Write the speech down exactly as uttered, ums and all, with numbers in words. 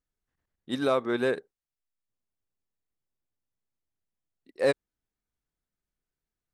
İlla böyle